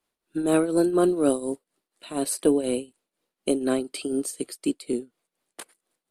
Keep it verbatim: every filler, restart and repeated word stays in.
Marilyn Monroe passed away in nineteen sixty-two.